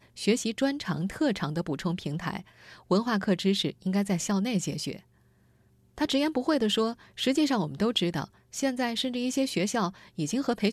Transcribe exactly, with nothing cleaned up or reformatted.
学习专长特长的补充平台，文化课知识应该在校内解决。他直言不讳地说，实际上我们都知道，现在甚至一些学校已经和培